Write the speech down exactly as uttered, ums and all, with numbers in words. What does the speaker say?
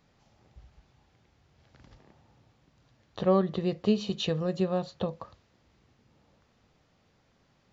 тролль две тысячи владивосток